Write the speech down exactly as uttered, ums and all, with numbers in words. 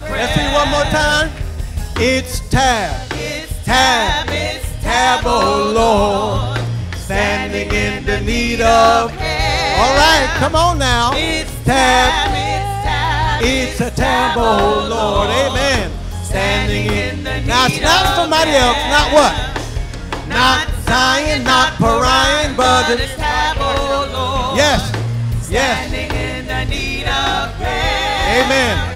Let's see one more time. It's Tab. It's Tab. It's Tab, oh Lord. Standing in the need of help. All right, come on now. It's Tab. It's Tab. It's a Tab, oh Lord. Amen. Standing in the need of help. Now it's not somebody else. Not what? Not Zion, not Parian, but it's Tab, oh Lord. Yes. Yes. Standing in the need of help. Amen.